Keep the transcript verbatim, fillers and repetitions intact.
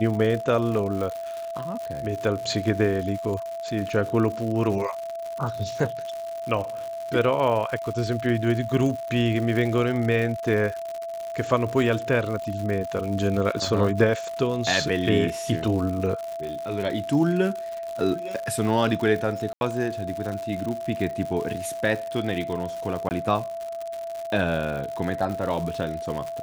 new metal o il Ah, ok. metal psichedelico, sì, cioè quello puro. Ah, No, però ecco, ad esempio i due gruppi che mi vengono in mente che fanno poi alternative metal in generale sono i ah. È Deftones e i bellissimo. Tool. Bell- Allora, i Tool all- sono una di quelle tante cose, cioè di quei tanti gruppi che tipo rispetto, ne riconosco la qualità, eh, come tanta roba, cioè insomma,